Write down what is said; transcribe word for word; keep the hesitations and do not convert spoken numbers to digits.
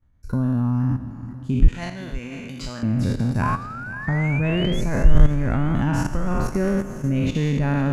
What's going on? Keep your head moving until an answer comes out. Are you ready to start building your own Asperger's skills? Make sure you download